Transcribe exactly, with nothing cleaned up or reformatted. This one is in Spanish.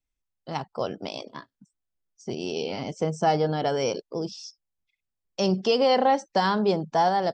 La colmena. Sí, ese ensayo no era de él. Uy. ¿En qué guerra está ambientada la